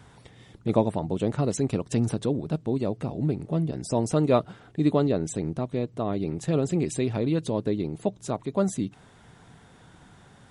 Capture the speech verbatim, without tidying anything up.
美國國防部長卡特星期六證實咗胡德堡有九名軍人喪生㗎。呢啲軍人乘搭嘅大型車輛星期四喺呢一座地形複雜嘅軍事